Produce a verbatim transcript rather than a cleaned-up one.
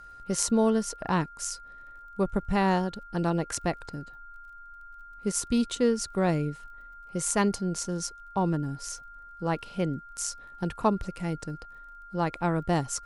His smallest acts were prepared and unexpected. His speeches grave, his sentences ominous, like hints, and complicated, like arabesque.